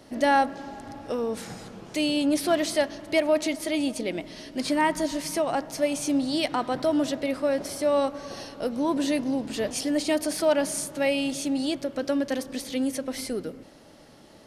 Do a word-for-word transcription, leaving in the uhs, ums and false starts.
Когда э, ты не ссоришься в первую очередь с родителями, начинается же все от своей семьи, а потом уже переходит все глубже и глубже. Если начнется ссора с твоей семьи, то потом это распространится повсюду.